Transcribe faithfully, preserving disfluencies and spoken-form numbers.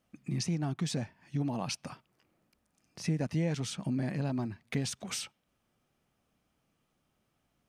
niin siinä on kyse Jumalasta. Siitä, että Jeesus on meidän elämän keskus.